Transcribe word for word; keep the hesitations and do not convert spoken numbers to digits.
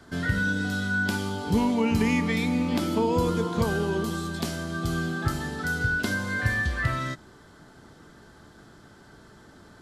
who were leaving for the coast.